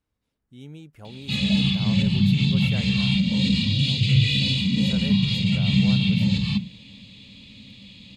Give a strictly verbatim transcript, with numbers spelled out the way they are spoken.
이미 병이 생긴 다음에 고치는 것이 아니라 병이 생기기 전에 고친다고 하는 것입니다.